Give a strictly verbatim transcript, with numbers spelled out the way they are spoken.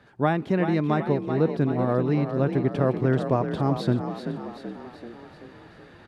Ryan Kennedy and Michael Lipton are our lead electric guitar players, Bob Thompson.